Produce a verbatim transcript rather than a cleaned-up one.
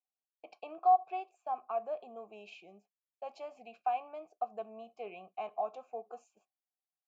It incorporates some other innovations such as refinements of the metering and autofocus system.